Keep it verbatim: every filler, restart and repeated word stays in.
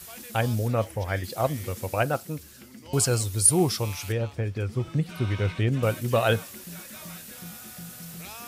einen Monat vor Heiligabend oder vor Weihnachten, wo es ja sowieso schon schwer fällt, der Sucht nicht zu widerstehen, weil überall